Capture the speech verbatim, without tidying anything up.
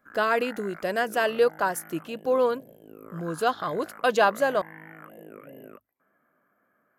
गाडी धुयतना जाल्ल्यो कास्तिकी पळोवन म्हजो हांवूच अजाप जालों.